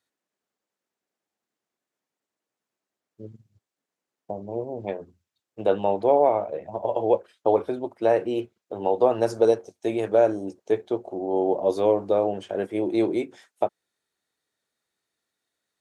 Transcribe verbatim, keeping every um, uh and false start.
إمم، تمام. ده الموضوع ه هو هو الفيسبوك تلاقي إيه، الموضوع الناس بدأت تتجه بقى للتيك توك وآذار ده ومش عارف إيه وإيه وإيه، ف